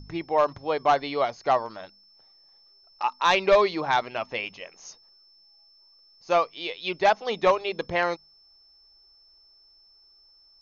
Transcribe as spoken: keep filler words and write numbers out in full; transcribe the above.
people are employed by the U S government. I, I know you have enough agents. So, you, you definitely don't need the parent...